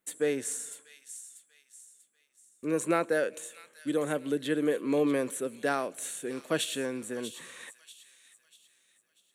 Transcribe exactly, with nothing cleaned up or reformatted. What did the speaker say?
space. And it's not that we don't have legitimate moments of doubts and questions and